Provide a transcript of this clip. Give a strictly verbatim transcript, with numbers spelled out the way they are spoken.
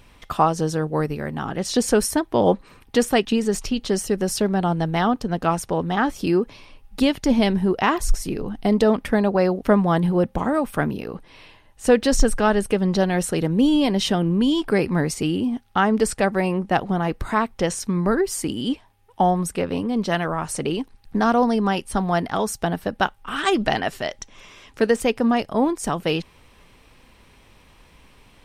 causes are worthy or not. It's just so simple. Just like Jesus teaches through the Sermon on the Mount in the Gospel of Matthew, give to him who asks you, and don't turn away from one who would borrow from you. So just as God has given generously to me and has shown me great mercy, I'm discovering that when I practice mercy, almsgiving, and generosity, not only might someone else benefit, but I benefit for the sake of my own salvation.